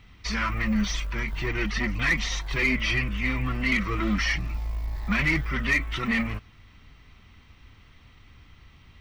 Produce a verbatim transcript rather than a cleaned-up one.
I'm in a speculative next stage in human evolution. Many predict an imminent